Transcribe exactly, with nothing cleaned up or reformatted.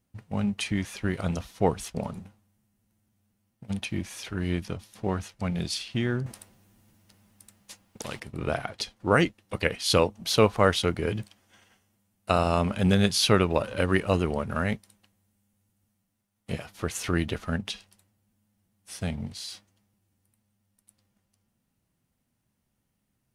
one, two, three on the fourth one. One, two, three. The fourth one is here. Like that, right? Okay, so, so far so good. Um, and then it's sort of what? Every other one, right? Yeah, for three different things.